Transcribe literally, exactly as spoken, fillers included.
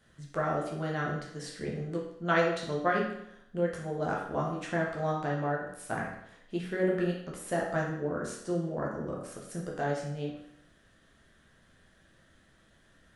His brow as he went out into the street and looked neither to the right nor to the left while he tramped along by Margaret's side. He feared to be upset by the words, still more the looks of sympathizing neighbor.